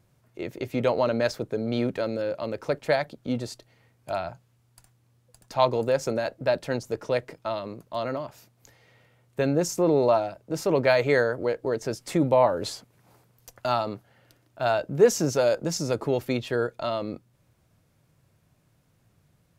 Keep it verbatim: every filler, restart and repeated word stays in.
if, if you don't want to mess with the mute on the, on the click track, you just uh, toggle this, and that, that turns the click um, on and off. Then this little, uh, this little guy here, where, where it says two bars, um, uh, this, is a, this is a cool feature. Um,